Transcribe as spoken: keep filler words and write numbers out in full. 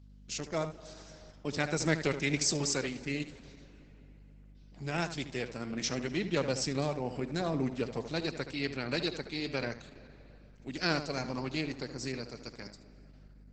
Sokan, hogy hát ez megtörténik szó szerint így, de átvitt értelemben is, ahogy a Biblia beszél arról, hogy ne aludjatok, legyetek ébren, legyetek éberek, úgy általában, ahogy élitek az életeteket.